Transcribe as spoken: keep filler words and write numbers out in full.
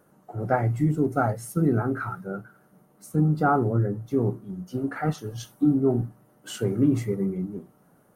古代居住在斯里兰卡的僧伽罗人就已经开始应用水力学的原理。